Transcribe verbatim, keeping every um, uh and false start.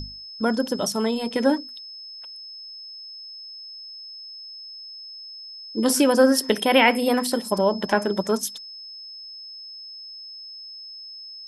برضو بتبقى صينية كده. بصي، بطاطس بالكاري عادي، هي نفس الخطوات بتاعة البطاطس.